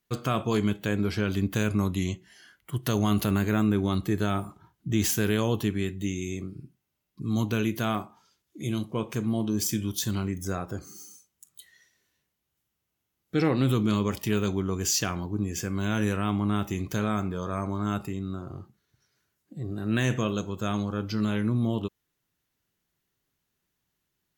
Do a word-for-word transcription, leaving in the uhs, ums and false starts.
In realtà poi mettendoci all'interno di tutta quanta una grande quantità di stereotipi e di modalità in un qualche modo istituzionalizzate. Però noi dobbiamo partire da quello che siamo, quindi se magari eravamo nati in Thailandia o eravamo nati in, in Nepal potevamo ragionare in un modo.